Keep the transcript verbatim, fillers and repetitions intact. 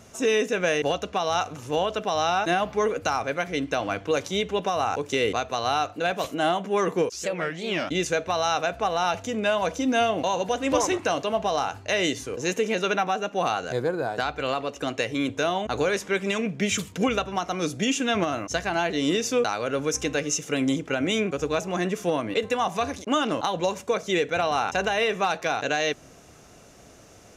Paciência, velho. Volta pra lá, volta pra lá. Não, porco. Tá, vai pra cá então, vai. Pula aqui e pula pra lá. Ok, vai pra lá. Não vai pra lá. Não, porco. Seu merdinho. Isso, vai pra lá, vai pra lá. Aqui não, aqui não. Ó, vou botar em Toma. você então. Toma pra lá. É isso. Às vezes tem que resolver na base da porrada. É verdade. Tá, pera lá, bota aqui uma terrinha então. Agora eu espero que nenhum bicho pule. Dá pra matar meus bichos, né, mano? Sacanagem isso. Tá, agora eu vou esquentar aqui esse franguinho aqui pra mim. Eu tô quase morrendo de fome. Ele tem uma vaca aqui. Mano, ah, o bloco ficou aqui, velho. Pera lá. Sai daí, vaca. Pera aí.